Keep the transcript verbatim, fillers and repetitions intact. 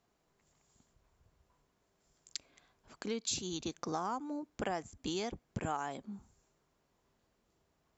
включи рекламу про сберпрайм